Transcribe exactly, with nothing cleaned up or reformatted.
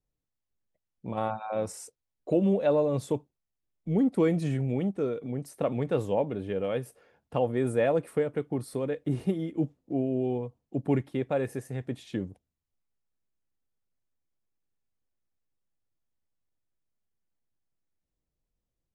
Mas como ela lançou muito antes de muita, muitos tra- muitas obras de heróis, talvez ela que foi a precursora e o, o, o porquê parecesse repetitivo.